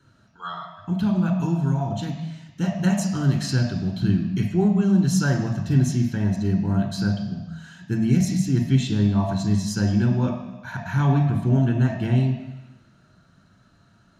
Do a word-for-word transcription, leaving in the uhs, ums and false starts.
Right. I'm talking about overall change. That, that's unacceptable too. If we're willing to say what the Tennessee fans did were unacceptable, then the S E C officiating office needs to say, you know what, H- how we performed in that game,